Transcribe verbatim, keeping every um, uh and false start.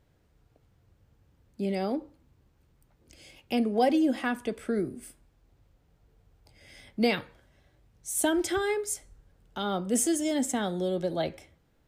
You know? And what do you have to prove? Now, sometimes, um, this is going to sound a little bit like